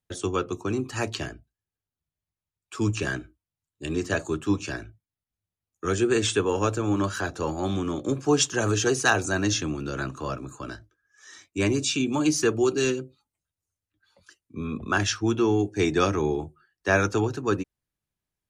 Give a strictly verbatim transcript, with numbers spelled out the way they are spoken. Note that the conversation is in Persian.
صحبت بکنیم تکن، توکن، یعنی تک و توکن. راجع به اشتباهاتمون و خطاهامون و اون پشت روش‌های سرزنشمون دارن کار میکنن. یعنی چی؟ ما این سه بعد مشهود و پیدا رو در ارتباط با